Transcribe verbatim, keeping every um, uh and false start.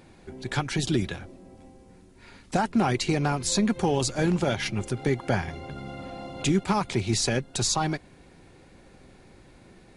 the country's leader. That night he announced Singapore's own version of the Big Bang, due partly, he said, to seismic